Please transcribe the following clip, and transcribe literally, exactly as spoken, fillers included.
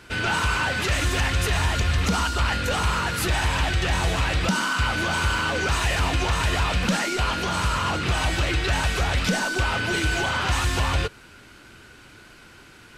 I'm convicted of my thoughts, and now I'm alone. I don't wanna be alone, but we never get what we want.